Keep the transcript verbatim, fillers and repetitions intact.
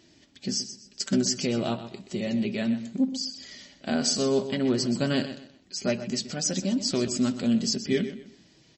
because it's gonna scale up at the end again. Whoops. Uh, so anyways, I'm gonna, it's like this, press it again, so it's not gonna disappear.